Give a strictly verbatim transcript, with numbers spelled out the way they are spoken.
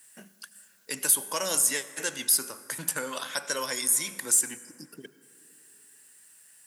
انت سكرها الزياده بيبسطك انت حتى لو هيأذيك بس بيبسطك.